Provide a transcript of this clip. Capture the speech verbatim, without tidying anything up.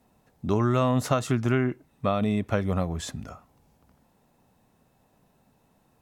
놀라운 사실들을 많이 발견하고 있습니다.